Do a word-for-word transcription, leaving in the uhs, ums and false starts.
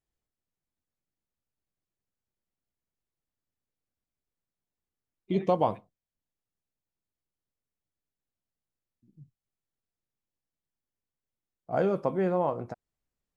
اكيد طبعا. ايوه طبيعي طبعا. انت